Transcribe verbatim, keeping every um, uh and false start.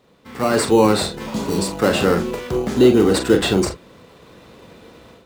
Price wars, there's pressure, legal restrictions.